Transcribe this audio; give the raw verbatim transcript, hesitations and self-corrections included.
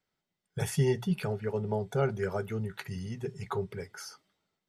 La cinétique environnementale des radionucléides est complexe.